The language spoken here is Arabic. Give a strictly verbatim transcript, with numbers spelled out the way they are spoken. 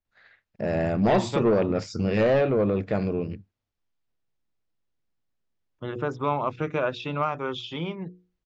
آه، مصر بالظبط. ولا السنغال ولا الكاميرون؟ اللي فاز بأمم أفريقيا ألفين وواحد وعشرين